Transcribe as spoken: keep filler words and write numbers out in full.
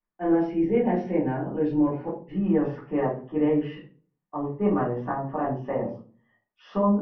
En la sisena escena, les morfologies que adquireix el tema de sant Francesc són